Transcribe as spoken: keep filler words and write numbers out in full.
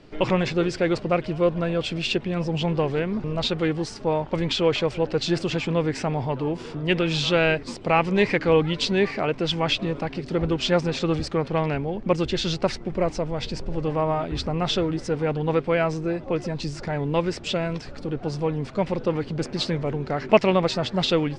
ochrony środowiska i gospodarki wodnej i oczywiście pieniądzom rządowym. Nasze województwo powiększyło się o flotę trzydziestu sześciu nowych samochodów. Nie dość, że sprawnych, ekologicznych, ale też właśnie takich, które będą przyjazne środowisku naturalnemu. Bardzo cieszę, że ta współpraca właśnie spowodowała, iż na nasze ulice wyjadą nowe pojazdy. Policjanci zyskają nowy sprzęt, który pozwoli im w komfortowych i bezpiecznych warunkach patrolować nasze ulice.